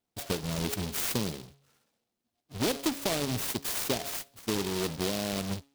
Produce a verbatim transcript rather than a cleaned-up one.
technology and singing. What defines success for LeBron